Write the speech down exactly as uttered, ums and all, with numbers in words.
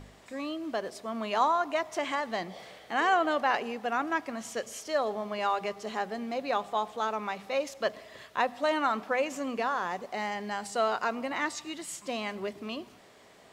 Dream, but it's when we all get to heaven. And I don't know about you, but I'm not going to sit still when we all get to heaven. Maybe I'll fall flat on my face, but I plan on praising God. And uh, so I'm going to ask you to stand with me.